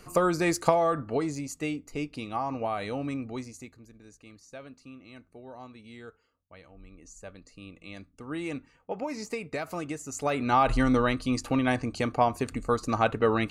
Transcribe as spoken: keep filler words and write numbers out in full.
Thursday's card, Boise State taking on Wyoming. Boise State comes into this game seventeen and four on the year. Wyoming is seventeen and three. And while Boise State definitely gets the slight nod here in the rankings, twenty-ninth in KenPom, fifty-first in the hot tip rankings,